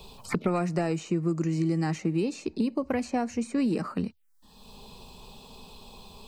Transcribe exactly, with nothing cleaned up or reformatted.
Сопровождающие выгрузили наши вещи и, попрощавшись, уехали.